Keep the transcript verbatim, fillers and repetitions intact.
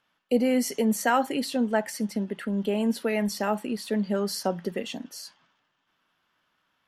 It is in southeastern Lexington between Gainesway and Southeastern Hills subdivisions.